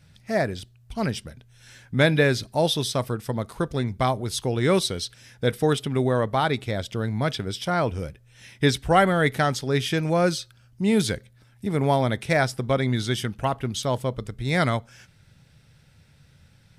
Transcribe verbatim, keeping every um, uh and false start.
had as punishment. Mendez also suffered from a crippling bout with scoliosis that forced him to wear a body cast during much of his childhood. His primary consolation was music. Even while in a cast, the budding musician propped himself up at the piano